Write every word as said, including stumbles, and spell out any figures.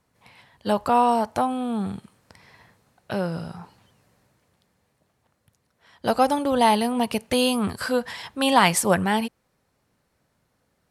แล้วก็ต้องเออแล้วก็ต้องดูแลเรื่องมาร์เก็ตติ้งคือมีหลายส่วนมากที่